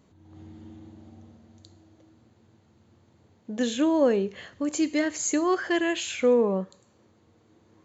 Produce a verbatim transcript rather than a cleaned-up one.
джой у тебя все хорошо